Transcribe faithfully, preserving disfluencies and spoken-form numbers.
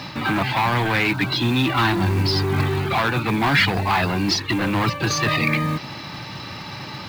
from the faraway Bikini Islands, part of the Marshall Islands in the North Pacific.